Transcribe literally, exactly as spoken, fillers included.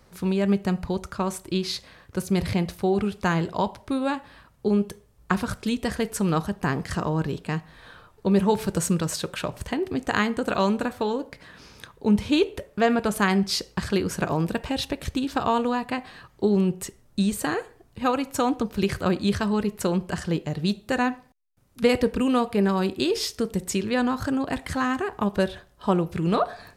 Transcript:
von mir mit dem Podcast ist, dass wir Vorurteile abbauen und einfach die Leute ein bisschen zum Nachdenken anregen. Und wir hoffen, dass wir das schon geschafft haben mit der einen oder anderen Folge. Und heute, wenn wir das ein bisschen aus einer anderen Perspektive anschauen und unseren Horizont und vielleicht auch euren Horizont ein bisschen erweitern. Wer der Bruno genau ist, tut der Silvia nachher noch erklären. Aber hallo Bruno.